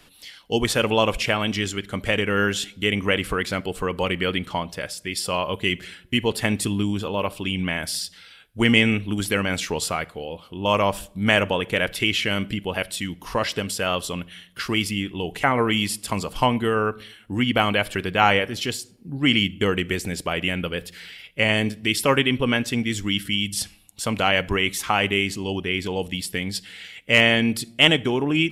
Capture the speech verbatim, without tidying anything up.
Always had a lot of challenges with competitors getting ready, for example, for a bodybuilding contest. They saw, okay, people tend to lose a lot of lean mass. Women lose their menstrual cycle. A lot of metabolic adaptation. People have to crush themselves on crazy low calories, tons of hunger, rebound after the diet. It's just really dirty business by the end of it. And they started implementing these refeeds, some diet breaks, high days, low days, all of these things. And anecdotally,